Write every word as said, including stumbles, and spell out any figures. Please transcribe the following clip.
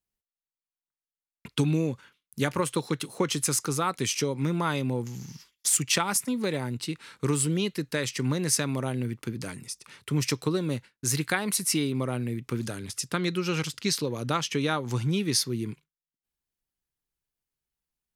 Тому я просто хоч, хочеться сказати, що ми маємо в сучасній варіанті розуміти те, що ми несемо моральну відповідальність. Тому що коли ми зрікаємося цієї моральної відповідальності, там є дуже жорсткі слова, да, що я в гніві своїм